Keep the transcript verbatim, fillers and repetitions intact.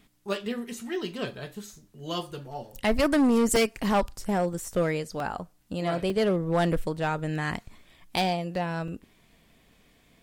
Like, it's really good. I just love them all. I feel the music helped tell the story as well. You know, right. They did a wonderful job in that. And um,